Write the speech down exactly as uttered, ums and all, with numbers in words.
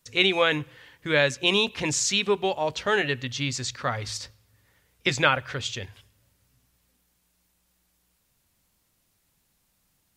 Anyone who has any conceivable alternative to Jesus Christ is not a Christian.